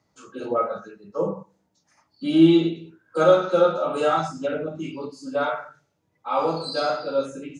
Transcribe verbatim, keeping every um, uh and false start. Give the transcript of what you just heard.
सुट्टी हुआ करते थे। तो कि करत करत अभ्यास जड़मती होत सुजात आवत जात रसरी